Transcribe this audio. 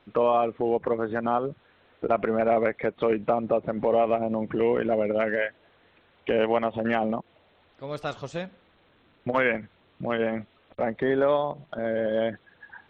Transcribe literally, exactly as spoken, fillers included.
al fútbol profesional, la primera vez que estoy tantas temporadas en un club y la verdad que, que es buena señal, ¿no? ¿Cómo estás, José? Muy bien, muy bien. Tranquilo, eh,